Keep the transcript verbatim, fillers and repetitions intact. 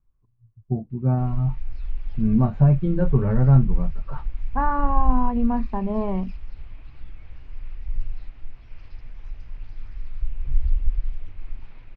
僕が、うん、まあ最近だとララランドがあったか。ああ、ありましたね。